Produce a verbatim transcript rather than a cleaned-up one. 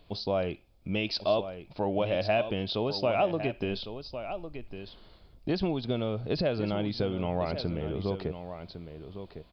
almost like makes up like, for what had happened. So it's like I look happened. at this. So it's like I look at this. This movie's gonna. It has a ninety-seven on Rotten Tomatoes. Okay. On Rotten Tomatoes. Okay.